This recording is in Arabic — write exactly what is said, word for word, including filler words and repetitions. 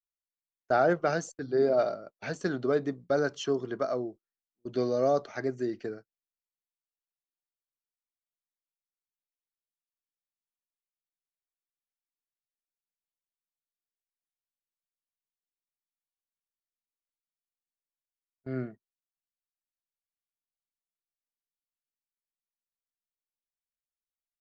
أنت عارف باحس اللي هي باحس إن دبي دي بلد شغل بقى و ودولارات وحاجات زي كده. إمم.